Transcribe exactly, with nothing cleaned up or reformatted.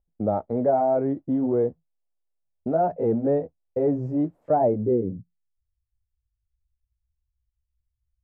na ngagharị iwe na-eme ezi Fraịde.